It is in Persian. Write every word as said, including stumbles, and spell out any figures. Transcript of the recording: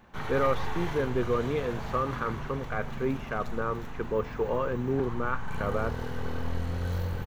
به راستی زندگانی انسان همچون قطره‌ای شبنم که با شعاع نور محو شود